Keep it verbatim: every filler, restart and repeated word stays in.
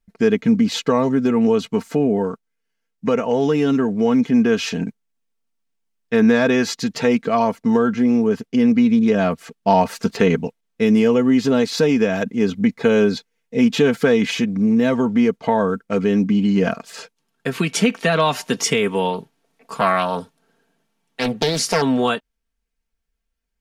that it can be stronger than it was before, but only under one condition, and that is to take off merging with N B D F off the table. And the only reason I say that is because H F A should never be a part of N B D F. If we take that off the table, Carl, and based on what